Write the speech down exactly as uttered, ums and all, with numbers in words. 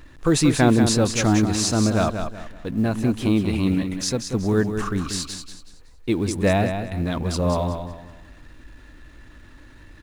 Percy found himself trying to sum it up, but nothing came to him except the word priest. It was that, and that was all.